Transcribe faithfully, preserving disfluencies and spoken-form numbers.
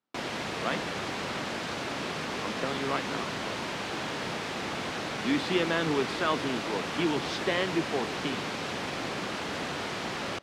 Right? I'm telling you right now. Do you see a man who excels in his work? He will stand before kings.